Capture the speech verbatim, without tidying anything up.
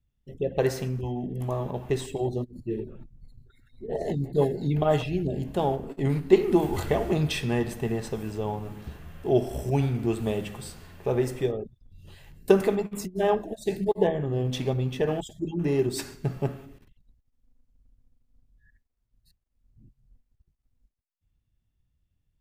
Sempre aparecendo uma, uma pessoa usando o dedo. É, então, imagina. Então, eu entendo realmente, né, eles terem essa visão, né? O ruim dos médicos. Cada vez pior. Tanto que a medicina é um conceito moderno, né? Antigamente eram os curandeiros.